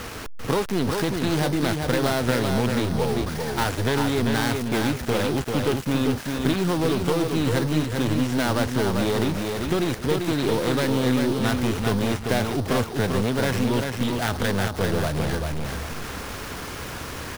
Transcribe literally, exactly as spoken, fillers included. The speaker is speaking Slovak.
Prosím všetkých, aby ma sprevádzali modlitbou a zverujem návštevy, ktoré uskutočním príhovoru toľkých hrdinských vyznávačov viery, ktorí svedčili o evanjeliu na týchto miestach uprostred nevraživosti a prenasledovania.